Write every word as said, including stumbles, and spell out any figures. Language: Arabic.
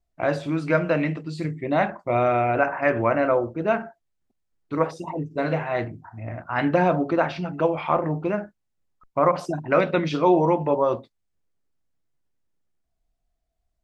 عايز فلوس جامده ان انت تصرف هناك، فلا حلو. انا لو كده تروح ساحل السنه دي عادي يعني، عن دهب وكده عشان الجو حر وكده. فروح ساحل لو انت مش جو اوروبا برضه.